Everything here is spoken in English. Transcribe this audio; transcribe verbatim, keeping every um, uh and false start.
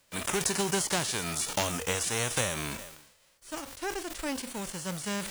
Critical discussions on S A F M. So October the twenty-fourth is observed